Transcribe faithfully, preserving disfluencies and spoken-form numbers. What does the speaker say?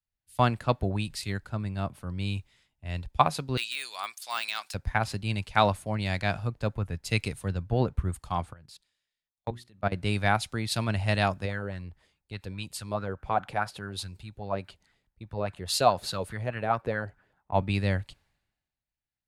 fun couple weeks here coming up for me and possibly you. I'm flying out to Pasadena, California. I got hooked up with a ticket for the Bulletproof Conference hosted by Dave Asprey. So I'm going to head out there and get to meet some other podcasters and people like people like yourself. So if you're headed out there, I'll be there.